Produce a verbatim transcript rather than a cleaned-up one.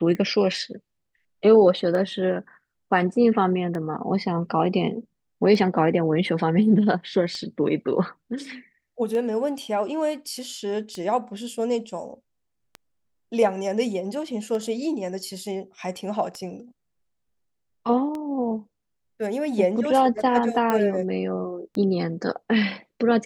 读一个硕士，因为我学的是环境方面的嘛，我想搞一点，我也想搞一点文学方面的硕士读一读。我觉得没问题啊，因为其实只要不是说那种两年的研究型硕士，一年的其实还挺好进的。哦，对，因为研究型不知道加拿的它就大有会没有一年的，哎，不知道